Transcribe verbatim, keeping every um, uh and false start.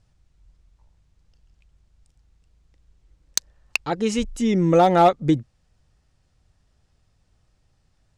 Aki si cim langa bit